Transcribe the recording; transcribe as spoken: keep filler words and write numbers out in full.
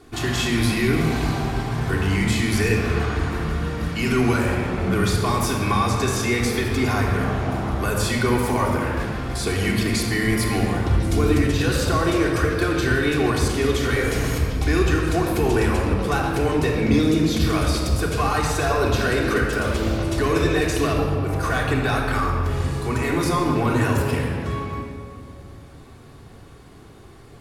To choose you, or do you choose it? Either way, the responsive Mazda C X fifty Hybrid lets you go farther, so you can experience more. Whether you're just starting your crypto journey or a skilled trader, build your portfolio on the platform that millions trust to buy, sell, and trade crypto. Go to the next level with Kraken dot com. Con Amazon One Healthcare.